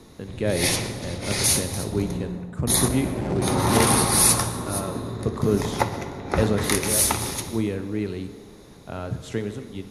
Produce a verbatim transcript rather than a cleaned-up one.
engage and understand how we can contribute, how we can help, um, because, as I said, we are really uh, extremism. You